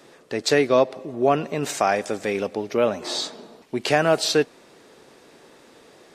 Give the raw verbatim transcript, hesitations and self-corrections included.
They take up one in five available drillings. We cannot sit